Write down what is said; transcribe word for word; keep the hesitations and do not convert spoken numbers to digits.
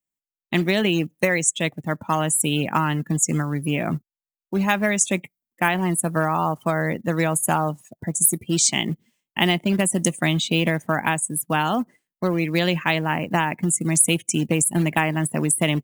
and really very strict with our policy on consumer review. We have very strict guidelines overall for the real self participation. And I think that's a differentiator for us as well, where we really highlight that consumer safety based on the guidelines that we set in